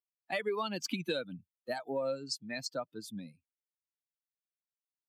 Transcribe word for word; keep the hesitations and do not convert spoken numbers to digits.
Hey everyone, it's Keith Urban. That was Messed Up As Me.